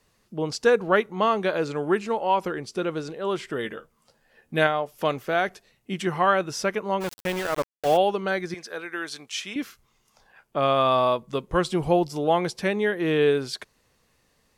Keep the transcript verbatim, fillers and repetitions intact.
will instead write manga as an original author instead of as an illustrator. Now, fun fact, Ichihara had the second longest tenure out of all the magazine's editors-in-chief. Uh, the person who holds the longest tenure is